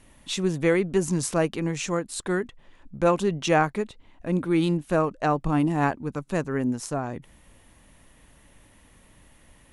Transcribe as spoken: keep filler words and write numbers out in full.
She was very businesslike in her short skirt, belted jacket, and green felt alpine hat with a feather in the side.